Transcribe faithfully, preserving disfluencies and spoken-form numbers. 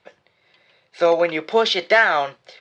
So when you push it down,